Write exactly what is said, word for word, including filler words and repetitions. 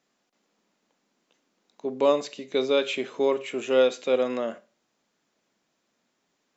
кубанский казачий хор чужая сторона